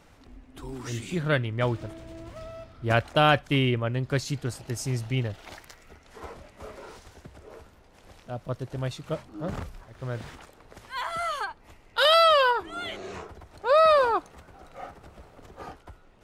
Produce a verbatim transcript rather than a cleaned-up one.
Îl și hrănim, ia uite-l. Ia tati, mănâncă și tu să te simți bine. Da, poate te mai și că... Ha? Hai că merge.